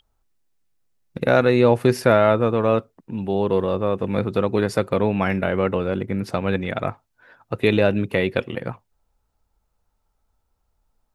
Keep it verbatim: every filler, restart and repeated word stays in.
यार ये ऑफिस से आया था, थोड़ा बोर हो रहा था, तो मैं सोच रहा हूँ कुछ ऐसा करूँ माइंड डाइवर्ट हो जाए, लेकिन समझ नहीं आ रहा। अकेले आदमी क्या ही कर लेगा।